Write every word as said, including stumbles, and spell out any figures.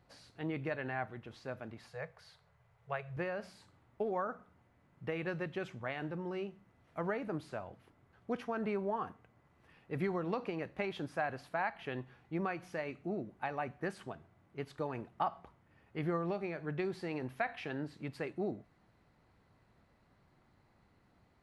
and you'd get an average of seventy-six, like this, or data that just randomly array themselves. Which one do you want? If you were looking at patient satisfaction, you might say, ooh, I like this one. It's going up. If you were looking at reducing infections, you'd say, ooh,